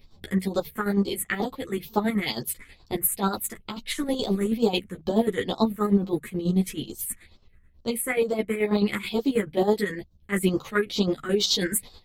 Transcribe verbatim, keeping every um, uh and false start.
until the fund is adequately financed and starts to actually alleviate the burden of vulnerable communities. They say they're bearing a heavier burden as encroaching oceans